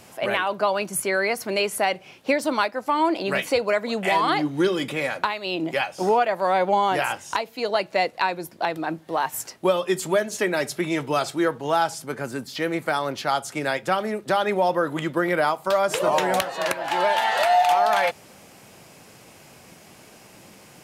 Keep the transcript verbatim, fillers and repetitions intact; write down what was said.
And right. now going to Sirius, when they said, here's a microphone, and you right. can say whatever you want. And you really can. I mean, yes. whatever I want. Yes. I feel like that I was, I'm, I'm blessed. Well, it's Wednesday night. Speaking of blessed, we are blessed because it's Jimmy Fallon Shotsky night. Donnie, Donnie Wahlberg, will you bring it out for us? The oh. three of us are going to do it. All right.